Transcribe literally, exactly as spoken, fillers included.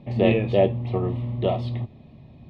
That, yes. that sort of dusk.